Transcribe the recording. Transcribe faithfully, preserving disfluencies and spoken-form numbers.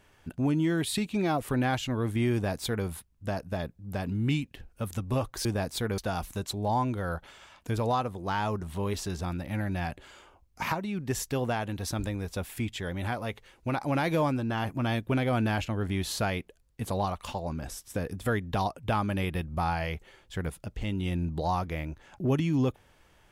When you're seeking out for national review, that sort of that that that meat of the books, that sort of stuff that's longer, there's a lot of loud voices on the internet. How do you distill that into something that's a feature? I mean, how, like when I, when I go on the na- when I when I go on National Review's site, it's a lot of columnists. That it's very do- dominated by sort of opinion blogging. What do you look?